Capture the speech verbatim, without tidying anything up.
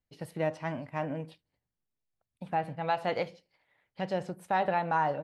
ich das wieder tanken kann. Und ich weiß nicht, dann war es halt echt, ich hatte das so zwei, dreimal.